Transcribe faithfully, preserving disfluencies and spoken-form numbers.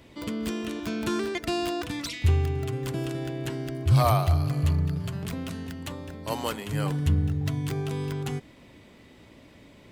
ọmọ nìyẹn o.